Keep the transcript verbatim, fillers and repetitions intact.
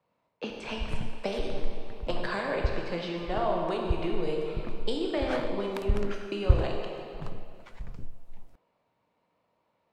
It takes faith and courage because you know when you do it, even when you feel like